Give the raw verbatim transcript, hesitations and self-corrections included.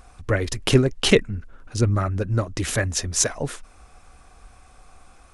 brave to kill a kitten as a man that not defends himself.